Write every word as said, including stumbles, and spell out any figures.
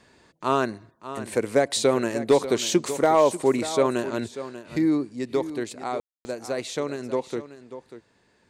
aan en verwek zonen en dochters. Zoek vrouwen voor die zonen en huw je dochters uit. Dat zij zonen en dochters